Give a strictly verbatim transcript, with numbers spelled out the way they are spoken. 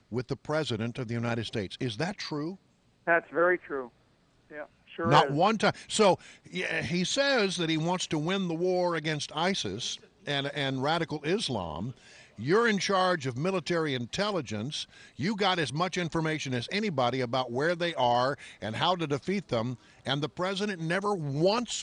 with the President of the United States. Is that true? That's very true. Yeah, sure Not is. one time. So yeah, he says that he wants to win the war against ISIS and, and radical Islam. You're in charge of military intelligence. You got as much information as anybody about where they are and how to defeat them. And the president never once